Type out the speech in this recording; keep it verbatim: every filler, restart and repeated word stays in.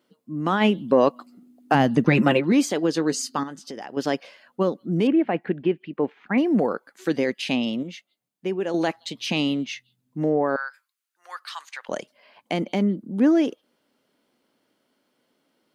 my book, uh, The Great Money Reset, was a response to that. It was like, well, maybe if I could give people framework for their change, they would elect to change more, more comfortably. And, and really,